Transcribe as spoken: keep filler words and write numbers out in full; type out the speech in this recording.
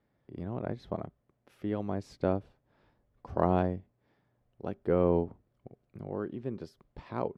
you know what, I just want to feel my stuff, cry, let go, or even just pout.